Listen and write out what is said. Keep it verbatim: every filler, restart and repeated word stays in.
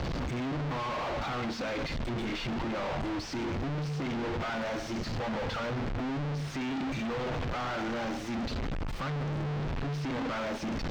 Your parasite ingeshikula. We say, we say your parasite one more time. We say your parasite. Fine. We say your parasite.